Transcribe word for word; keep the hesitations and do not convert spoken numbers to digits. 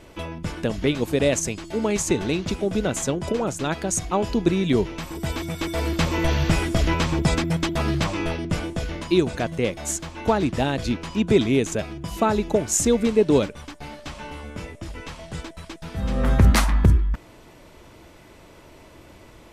Também oferecem uma excelente combinação com as lacas alto brilho. Eucatex, qualidade e beleza. Fale com seu vendedor.